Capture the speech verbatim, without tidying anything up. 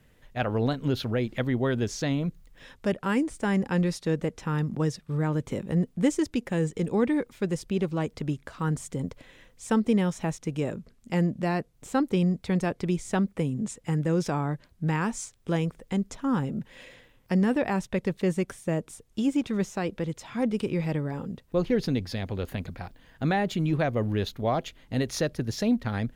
at a relentless rate, everywhere the same. But Einstein understood that time was relative. And this is because in order for the speed of light to be constant, something else has to give. And that something turns out to be somethings. And those are mass, length, and time. Another aspect of physics that's easy to recite, but it's hard to get your head around. Well, here's an example to think about. Imagine you have a wristwatch, and it's set to the same time